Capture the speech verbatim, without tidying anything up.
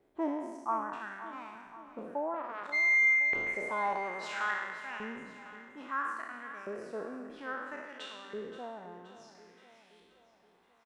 Hence are before society he has to undergo certain purificatory